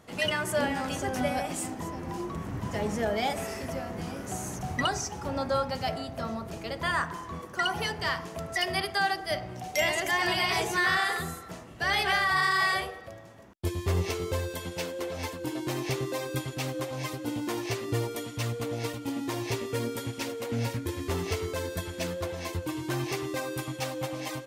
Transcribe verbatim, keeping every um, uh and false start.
フィナンスの T シャツです。じゃあ以上です。以上です。もしこの動画がいいと思ってくれたら高評価、チャンネル登録よろしくお願いします。バイバイ。